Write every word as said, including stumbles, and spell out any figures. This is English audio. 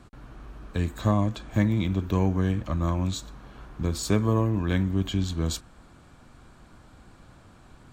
A card hanging in the doorway announced that several languages were spoken.